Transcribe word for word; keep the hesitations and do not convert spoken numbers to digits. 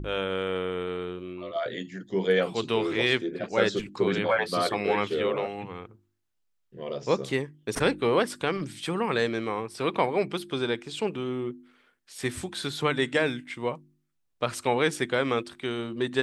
Heu, Voilà, édulcoré un petit peu, genre redorer, c'était des ouais, salsa édulcorer pour que ce soit moins avec, heu, voilà. violent, heu. Voilà, c'est OK. ça. Mais c'est vrai que ouais, c'est quand même violent la M M A, hein. C'est vrai qu'en vrai, on peut se poser la question de c'est fou que ce soit légal, tu vois? Parce qu'en vrai, c'est quand même un truc euh, médiatique